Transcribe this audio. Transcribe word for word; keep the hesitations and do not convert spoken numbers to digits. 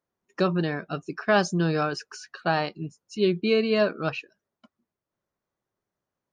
Governor of the Krasnoyarsk Krai in Siberia, Russia.